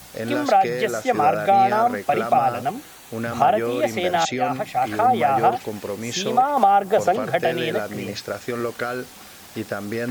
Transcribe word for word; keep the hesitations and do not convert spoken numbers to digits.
en las que la ciudadanía reclama una mayor inversión y un mayor compromiso por parte de la administración local y también